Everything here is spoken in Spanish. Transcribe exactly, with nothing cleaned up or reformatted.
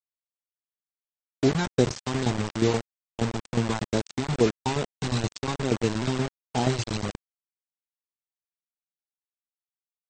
Una persona murió cuando su embarcación volcó en la zona de Long Island.